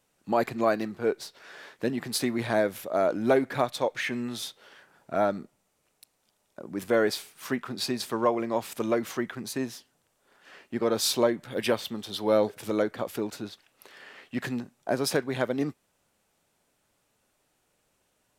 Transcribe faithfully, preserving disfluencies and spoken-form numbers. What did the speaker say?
mic and line inputs. Then you can see we have uh, low cut options um, with various frequencies for rolling off the low frequencies. You've got a slope adjustment as well for the low cut filters. You can, as I said, we have an input